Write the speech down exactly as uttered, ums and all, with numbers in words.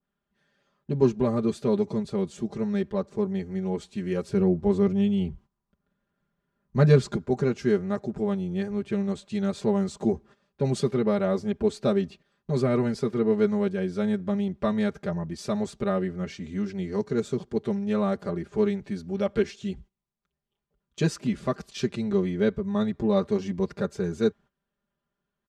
Ľuboš Blaha dostal dokonca od súkromnej platformy v minulosti viacero upozornení. Maďarsko pokračuje v nakupovaní nehnuteľností na Slovensku. Tomu sa treba rázne postaviť, no zároveň sa treba venovať aj zanedbaným pamiatkam, aby samosprávy v našich južných okresoch potom nelákali forinty z Budapešti. Český fact-checkingový web manipulátorži bodka cé zet